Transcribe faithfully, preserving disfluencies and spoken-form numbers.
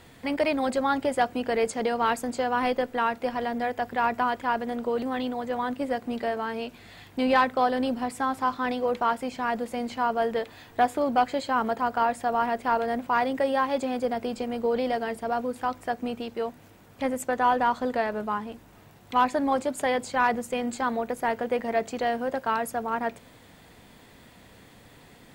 इन करे नौजवान के ज़ख्मी करे छॾियो। वारसन चयो आहे त प्लाट ते हलंदड़ तकरार तां हथियारबंदनि गोलियूं हणी नौजवान खे ज़ख्मी कयो आहे। न्यूयॉर्क कॉलोनी भरसां साहाणी ॻोठ वासी शाहिद हुसैन शाह वल्द रसूल बख्श शाह मथां कार सवार हथियारबंदनि फायरिंग कई आहे, जंहिं जे नतीजे में गोली लॻण सबबि हू सख़्त ज़ख्मी थी पियो। खेसि अस्पताल दाख़िल कयो वियो आहे। वारसन मूजिब सैयद शाहिद हुसैन शाह मोटरसाइकिल ते घर अची रहियो हो त कार सवार